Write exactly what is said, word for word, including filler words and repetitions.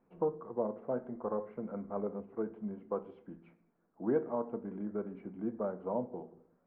Spoke about fighting corruption and maladministration in his budget speech. Weird Al to believe that he should lead by example,